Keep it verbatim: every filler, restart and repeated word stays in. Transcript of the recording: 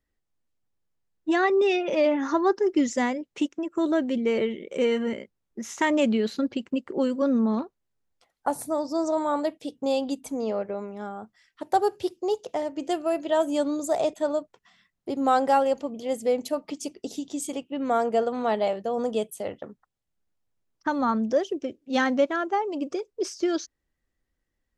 Yani e, hava da güzel, piknik olabilir. E, sen ne diyorsun? Piknik uygun mu? Aslında uzun zamandır pikniğe gitmiyorum ya. Hatta bu piknik e, bir de böyle biraz yanımıza et alıp bir mangal yapabiliriz. Benim çok küçük iki kişilik bir mangalım var evde. Onu getiririm. Tamamdır. Bi- Yani beraber mi gidelim istiyorsun?